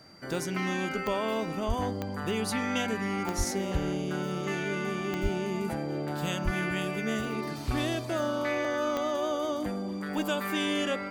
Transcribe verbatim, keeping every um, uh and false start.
Doesn't move the ball at all. There's humanity to save. Can we really make a ripple with our feet up?